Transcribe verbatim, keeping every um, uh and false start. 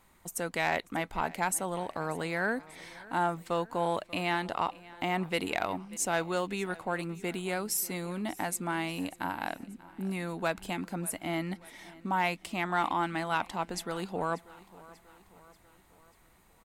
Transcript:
also get my podcast a little earlier, uh, vocal and uh, and video. So I will be recording video soon as my uh, new webcam comes in. My camera on my laptop is really horrible.